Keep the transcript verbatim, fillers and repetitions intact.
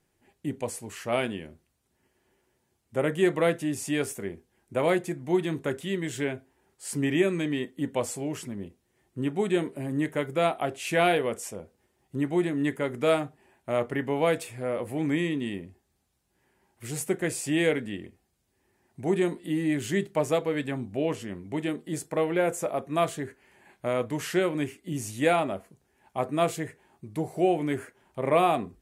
и послушанию. Дорогие братья и сестры, давайте будем такими же смиренными и послушными. Не будем никогда отчаиваться, не будем никогда пребывать в унынии, в жестокосердии. Будем и жить по заповедям Божьим, будем исправляться от наших душевных изъянов, от наших духовных ран,